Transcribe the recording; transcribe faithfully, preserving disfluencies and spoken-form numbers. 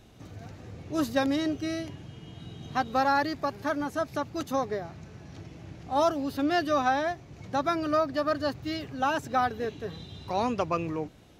उस ज़मीन की हदबरारी, पत्थर नसब सब कुछ हो गया और उसमें जो है दबंग लोग ज़बरदस्ती लाश गाड़ देते हैं। कौन दबंग लोग?